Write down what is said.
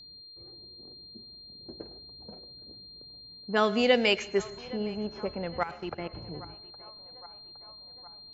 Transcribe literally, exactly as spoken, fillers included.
Velveeta makes this cheesy chicken and broccoli bacon.